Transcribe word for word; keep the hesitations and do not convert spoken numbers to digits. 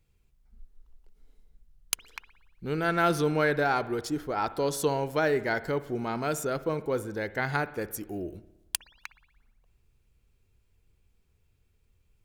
Nunana zɔ mɔ yi ɖe ablotsi ƒe atɔ sɔŋ va yi gake ƒomea mese eƒe ŋkɔ zi ɖeka hã teti o.